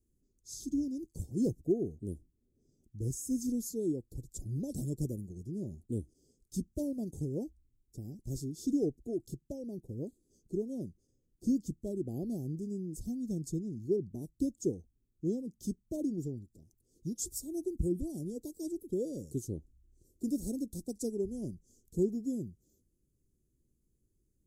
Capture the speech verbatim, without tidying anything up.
실효는 거의 없고 네. 메시지로서의 역할이 정말 단역하다는 거거든요. 네. 깃발만 커요. 자, 다시 실효 없고 깃발만 커요. 그러면 그 깃발이 마음에 안 드는 상위 단체는 이걸 막겠죠. 왜냐하면 깃발이 무서우니까. 육십삼억은 별돈 아니에요. 깎아줘도 돼. 그렇죠. 근데 다른 데 다 깎자 그러면 결국은